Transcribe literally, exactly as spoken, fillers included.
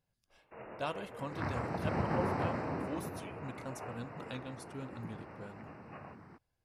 Dadurch konnte der Treppenaufgang großzügig mit transparenten Eingangstüren angelegt werden.